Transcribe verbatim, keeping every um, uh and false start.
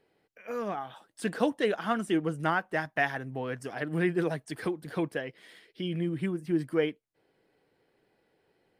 Ugh. Chakotay honestly was not that bad in Boruto. I really did like Chakotay. He knew he was he was great.